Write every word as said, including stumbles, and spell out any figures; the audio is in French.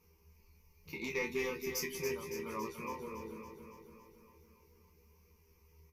Il a déjà été exceptionnel, hein, mais malheureusement, euh,